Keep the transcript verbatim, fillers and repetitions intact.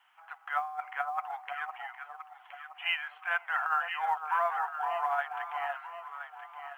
The God, God will give you. Jesus said to her, your brother will rise again.